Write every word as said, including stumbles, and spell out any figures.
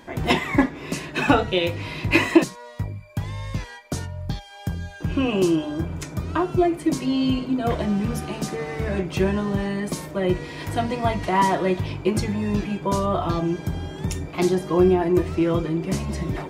right there. Okay. hmm. I would like to be, you know, a news anchor, a journalist, like something like that, like interviewing people um, and just going out in the field and getting to know